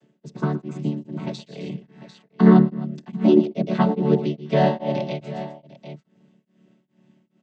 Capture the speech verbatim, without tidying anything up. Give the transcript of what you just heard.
It's possibly seen from history. Um, I think it probably would be good if